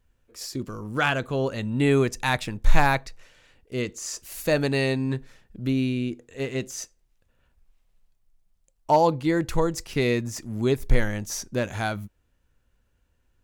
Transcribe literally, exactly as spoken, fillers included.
super radical and new. It's action-packed. It's feminine. Be it's all geared towards kids with parents that have